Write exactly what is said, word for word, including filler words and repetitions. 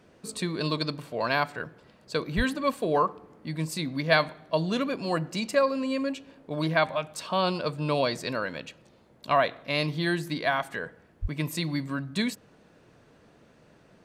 Two and look at the before and after. So here's the before. You can see we have a little bit more detail in the image, but we have a ton of noise in our image. All right, and here's the after. We can see we've reduced